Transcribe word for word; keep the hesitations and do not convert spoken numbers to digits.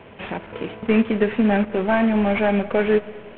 szafki. Dzięki dofinansowaniu możemy korzystać